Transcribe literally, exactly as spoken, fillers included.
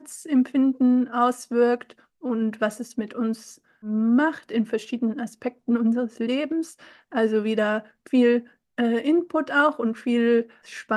Schmerzempfinden auswirkt und was es mit uns macht in verschiedenen Aspekten unseres Lebens. Also wieder viel, äh, Input auch und viel span